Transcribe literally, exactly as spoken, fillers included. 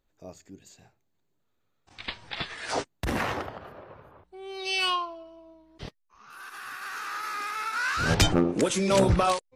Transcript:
As good as hell. What you know about